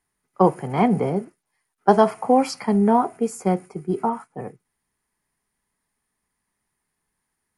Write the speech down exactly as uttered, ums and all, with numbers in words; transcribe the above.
open-ended, but of course cannot be said to be authored.